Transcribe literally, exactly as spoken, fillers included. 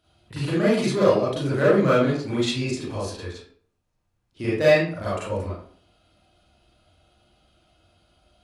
But he can make his will up to the very moment in which he is deposited. He had then about twelve months.